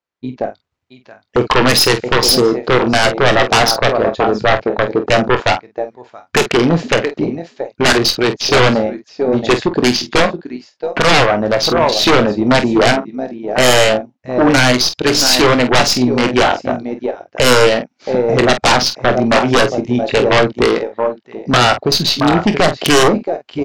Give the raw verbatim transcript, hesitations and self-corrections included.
È come se fosse tornato alla Pasqua che ha celebrato qualche tempo fa, perché in effetti la risurrezione di Gesù Cristo trova nell'assunzione di Maria eh, una espressione quasi immediata. È, è la Pasqua di Maria, si dice a volte, ma questo significa che